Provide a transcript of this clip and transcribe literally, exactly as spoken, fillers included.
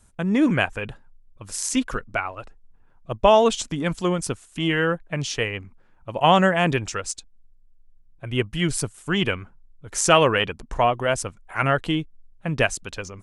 A new method of secret ballot abolished the influence of fear and shame, of honor and interest, and the abuse of freedom accelerated the progress of anarchy and despotism.